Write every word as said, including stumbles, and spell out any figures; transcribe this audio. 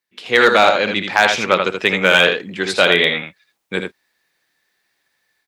care about and be passionate about the thing that you're studying.